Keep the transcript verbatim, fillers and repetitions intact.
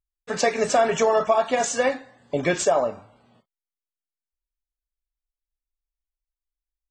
for taking the time to join our podcast today, and good selling.